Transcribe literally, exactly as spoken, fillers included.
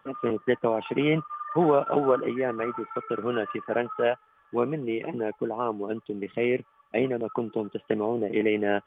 ثلاثة وعشرين هو أول أيام عيد الفطر هنا في فرنسا، ومني أنا كل عام وأنتم بخير أينما كنتم تستمعون إلينا